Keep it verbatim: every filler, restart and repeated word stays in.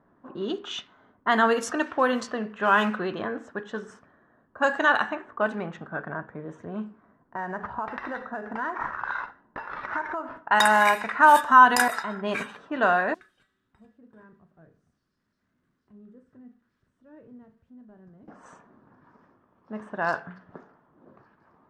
each. And now we're just going to pour it into the dry ingredients, which is coconut. I think I forgot to mention coconut previously. And that's half a kilo of coconut, a cup of uh, cacao powder, and then a kilo, a kilogram of oats. And you're just going to throw in that peanut butter mix, mix it up.